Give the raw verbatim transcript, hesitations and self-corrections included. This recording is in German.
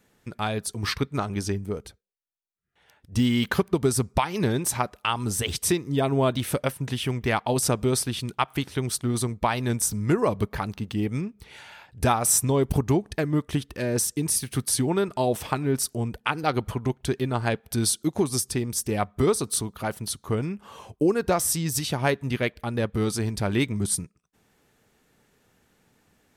als umstritten angesehen wird. Die Kryptobörse Binance hat am sechzehnten Januar die Veröffentlichung der außerbörslichen Abwicklungslösung Binance Mirror bekannt gegeben. Das neue Produkt ermöglicht es Institutionen, auf Handels- und Anlageprodukte innerhalb des Ökosystems der Börse zugreifen zu können, ohne dass sie Sicherheiten direkt an der Börse hinterlegen müssen.